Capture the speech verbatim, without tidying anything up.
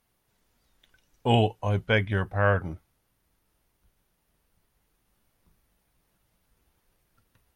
Oh, I beg your pardon.